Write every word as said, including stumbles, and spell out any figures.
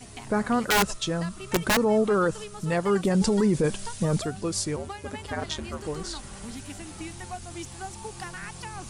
Back on Earth, Jim. The good old Earth. Never again to leave it, answered Lucille, with a catch in her voice. Oye, ¿qué sentiste cuando viste las cucarachas?